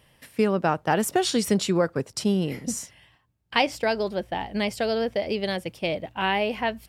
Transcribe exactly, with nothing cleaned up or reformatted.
feel about that, especially since you work with teens? I struggled with that, and I struggled with it even as a kid. I have